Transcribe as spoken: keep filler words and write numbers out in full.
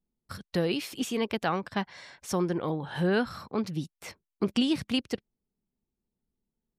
tief in seinen Gedanken, sondern auch hoch und weit. Und gleich bleibt er